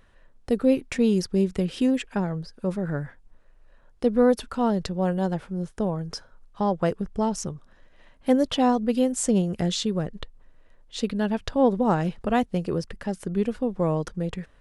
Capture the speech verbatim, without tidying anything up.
The great trees waved their huge arms over her. The birds were calling to one another from the thorns, all white with blossom, and the child began singing as she went. She could not have told why, but I think it was because the beautiful world made her